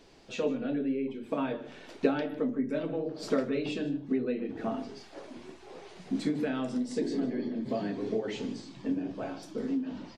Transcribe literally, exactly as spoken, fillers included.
Children under the age of five died from preventable starvation-related causes. two thousand six hundred five abortions in that last thirty minutes.